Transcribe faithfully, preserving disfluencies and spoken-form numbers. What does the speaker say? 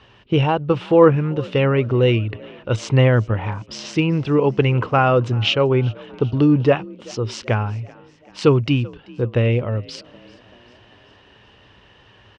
He had before him the fairy glade, a snare perhaps, seen through opening clouds and showing the blue depths of sky, so deep that they are obscure.